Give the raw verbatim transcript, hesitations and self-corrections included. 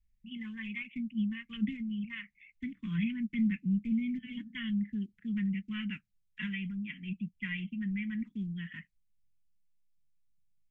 ดีแล้วรายได้ฉันดีมากแล้วเดือนนี้ล่ะฉันขอให้มันเป็นแบบนี้ไปเรื่อยๆแล้วกันคือคือมันเรียกว่าแบบอะไรบางอย่างในจิตใจที่มันไม่มั่นคงอะค่ะ